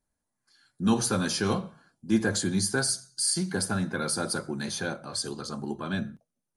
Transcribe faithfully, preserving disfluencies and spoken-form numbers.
No obstant això, dits accionistes sí que estan interessats a conèixer el seu desenvolupament.